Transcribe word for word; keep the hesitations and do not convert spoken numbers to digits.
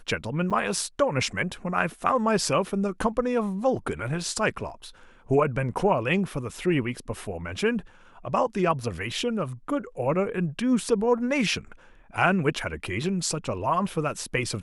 gentlemen, my astonishment when I found myself in the company of Vulcan and his Cyclops, who had been quarrelling for the three weeks before mentioned about the observation of good order and due subordination, and which had occasioned such alarms for that space of